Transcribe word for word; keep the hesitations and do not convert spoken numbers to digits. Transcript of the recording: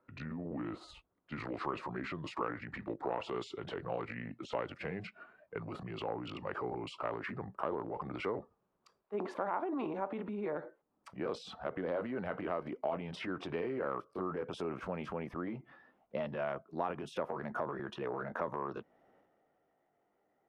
do with digital transformation, the strategy, people, process, and technology sides of change. And with me, as always, is my co-host, Kyler Cheatham. Kyler, welcome to the show. Thanks for having me. Happy to be here. Yes, happy to have you, and happy to have the audience here today, our third episode of twenty twenty-three. And uh, a lot of good stuff we're going to cover here today. We're going to cover the